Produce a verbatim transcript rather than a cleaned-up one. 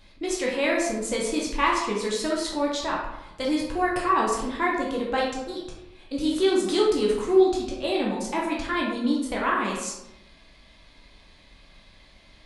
Mister Harrison says his pastures are so scorched up that his poor cows can hardly get a bite to eat, and he feels guilty of cruelty to animals every time he meets their eyes.